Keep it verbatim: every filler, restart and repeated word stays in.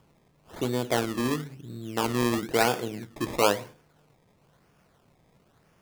Sinnathamby, Namibia and Tusoy.